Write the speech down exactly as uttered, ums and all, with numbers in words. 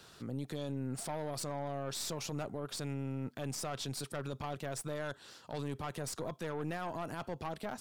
And you can follow us on all our social networks and, and such, and subscribe to the podcast there. All the new podcasts go up there. We're now on Apple Podcasts.